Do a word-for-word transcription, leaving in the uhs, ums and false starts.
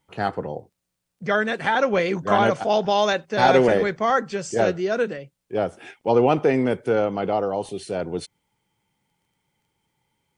capital. Garnett Hathaway, who Garnett caught a fall ball at uh, Fenway Park just yes. uh, the other day. Yes. Well, the one thing that uh, my daughter also said was